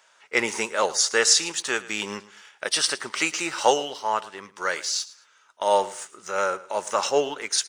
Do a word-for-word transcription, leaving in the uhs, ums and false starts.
anything else. There seems to have been uh, just a completely wholehearted embrace of the of the whole experience.